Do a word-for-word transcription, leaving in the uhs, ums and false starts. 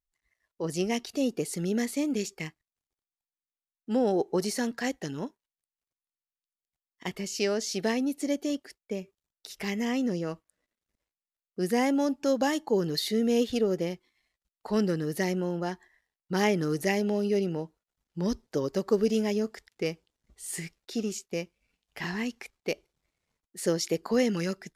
おじが来ていてすみませんでした。もうおじさん帰ったの？あたしを芝居に連れて行くって聞かないのよ。うざいもんと梅光の襲名披露で、今度のうざいもんは前のうざいもんよりももっと男ぶりがよくって、すっきりして、可愛くって、そうして声もよくっ